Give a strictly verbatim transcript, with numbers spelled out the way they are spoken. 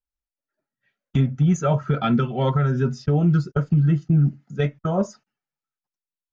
Gilt dies auch für andere Organisationen des öffentlichen Sektors?